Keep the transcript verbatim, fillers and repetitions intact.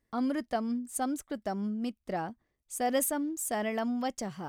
ಅಮೃತಂ ಸಂಸ್ಕೃತಂ ಮಿತ್ರ, ಸರಸಂ ಸರಳಂ ವಚಃ।